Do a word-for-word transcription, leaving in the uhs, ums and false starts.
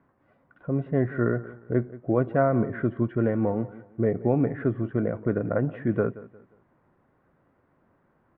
他们现时为国家美式足球联盟、美国美式足球联会的南区的